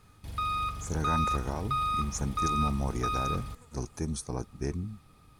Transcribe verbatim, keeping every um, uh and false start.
Fragant regal, infantil memòria d'ara, del temps de l'Advent.